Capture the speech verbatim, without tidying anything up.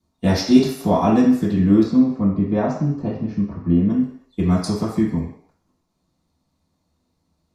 Er steht vor allem für die Lösung von diversen technischen Problemen immer zur Verfügung.